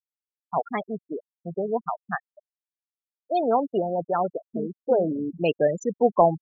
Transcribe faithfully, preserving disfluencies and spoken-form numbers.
好看一点，你觉得是好看的，因为你用别人的标准，其实对于每个人是不公平